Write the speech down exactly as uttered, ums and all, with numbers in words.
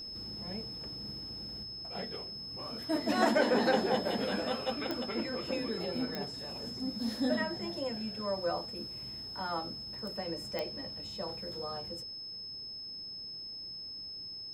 right? I don't mind. You're cuter than the rest of us. But I'm thinking of Eudora Welty, um, her famous statement, "A sheltered life is